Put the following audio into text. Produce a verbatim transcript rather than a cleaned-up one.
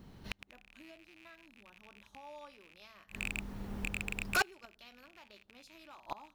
แล้วเพื่อนที่นั่งหัวโทนโท่อยู่เนี่ยก็อยู่กับแกมาตั้งแต่เด็กไม่ใช่หรอ